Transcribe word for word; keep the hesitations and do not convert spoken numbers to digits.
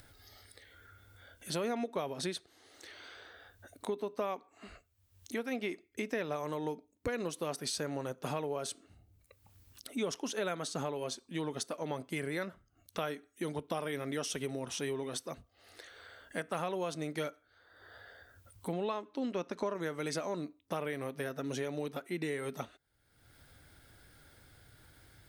Ja se on ihan mukavaa. Siis kun tota, jotenkin itsellä on ollut pennusta asti semmoinen, että haluaisi, joskus elämässä haluaisi julkaista oman kirjan tai jonkun tarinan jossakin muodossa julkaista. Että haluaisi niinkö, kun mulla tuntuu, että korvien välissä on tarinoita ja tämmöisiä muita ideoita,